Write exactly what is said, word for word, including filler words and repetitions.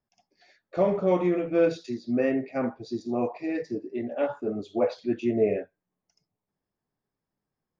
Concord University's main campus is located in Athens, West Virginia.